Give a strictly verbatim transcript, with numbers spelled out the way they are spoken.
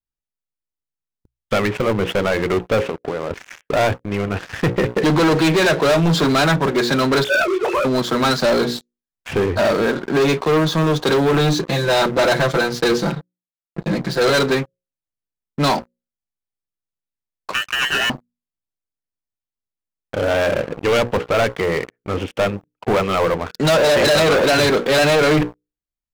A mí solo me suena grutas o cuevas. Ah, ni una. Yo coloqué que las cuevas musulmanas porque ese nombre es musulmán, ¿sabes? Sí. A ver, ¿de qué color son los tréboles en la baraja francesa? Tiene que ser verde. No. Uh, yo voy a apostar a que nos están jugando una broma. No, era, era negro, era negro, era negro.